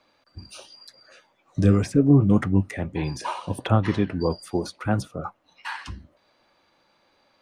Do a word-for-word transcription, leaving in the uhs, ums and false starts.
There were several notable campaigns of targeted workforce transfer.